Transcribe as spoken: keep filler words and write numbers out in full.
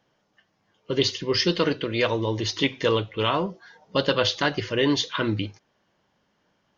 La distribució territorial del districte electoral pot abastar diferents àmbits.